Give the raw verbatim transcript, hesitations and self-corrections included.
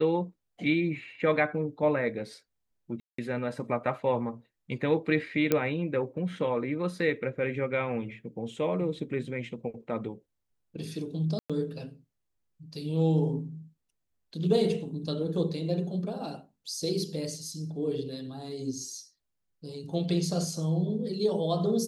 e jogar com colegas, utilizando essa plataforma. Então, eu prefiro ainda o console. E você, prefere jogar onde? No console ou simplesmente no computador? Prefiro o computador, cara. Eu tenho. Tudo bem, tipo, o computador que eu tenho deve comprar seis P S cinco hoje, né? Mas, é, em compensação, ele roda uns